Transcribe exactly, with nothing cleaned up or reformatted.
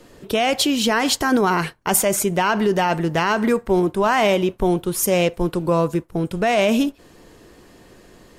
A enquete já está no ar. Acesse w w w ponto a l ponto c e ponto gov ponto b r